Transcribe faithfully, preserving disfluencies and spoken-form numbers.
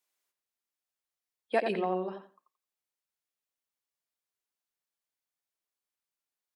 ja ilolla.